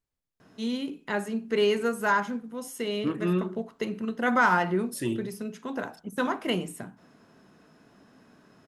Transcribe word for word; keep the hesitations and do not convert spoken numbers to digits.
e as empresas acham que você vai ficar Uhum. pouco tempo no trabalho, por Sim. isso não te contratam. Isso é uma crença.